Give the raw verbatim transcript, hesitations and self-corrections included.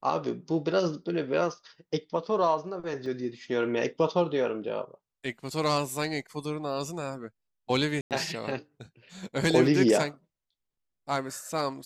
Abi bu biraz böyle biraz Ekvator ağzına benziyor diye düşünüyorum ya. Ekvator diyorum cevabı. Ekvator ağzı hangi Ekvador'un ağzı ne abi? Bolivya işte var. Öyle bir diyor ki Olivia. sen abi tamam